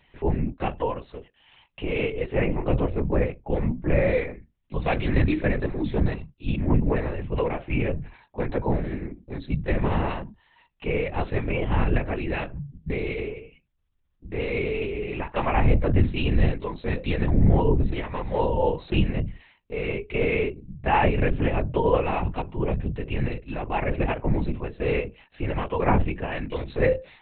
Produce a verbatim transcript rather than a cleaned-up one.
iPhone catorce, que ese iPhone catorce pues cumple, o sea, tiene diferentes funciones y muy buenas de fotografía. Cuenta con un sistema que asemeja la calidad de, de las cámaras estas de cine. Entonces tiene un modo que se llama modo cine, eh, que da y refleja todas las capturas que usted tiene, las va a reflejar como si fuese cinematográfica. Entonces